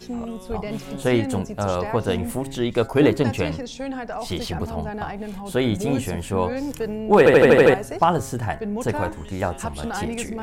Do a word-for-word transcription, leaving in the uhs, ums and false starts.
所以总呃或者你扶持一个傀儡政权也行不通啊。所以经济学人说，为巴勒斯坦这块土地要怎么解决？